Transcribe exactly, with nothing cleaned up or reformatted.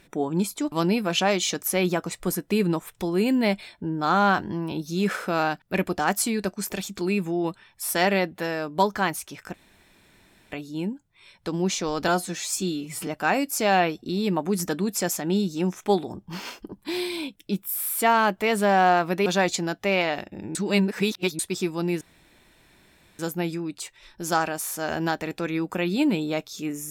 повністю. Вони вважають, що це якось позитивно вплине на їх репутацію, таку страхітливу, серед балканських країн, тому що одразу ж всі їх злякаються і, мабуть, здадуться самі їм в полон. І ця теза веде, вважаючи на те, яких успіхів вони зазнають зараз на території України, як і